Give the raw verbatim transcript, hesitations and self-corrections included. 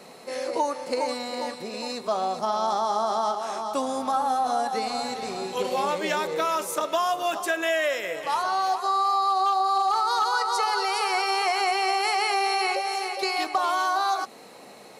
उठे भी वहाँ तुम्हारे लिए। और वहाँ भी आका सबा वो चले, वो चले के बाद